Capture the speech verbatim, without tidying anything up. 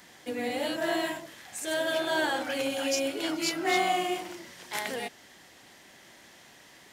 River, so lovely you made.